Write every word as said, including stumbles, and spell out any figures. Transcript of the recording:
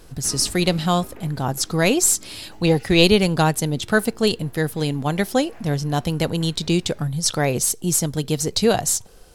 This is freedom, health, and God's grace. We are created in God's image perfectly and fearfully and wonderfully. There is nothing that we need to do to earn His grace. He simply gives it to us.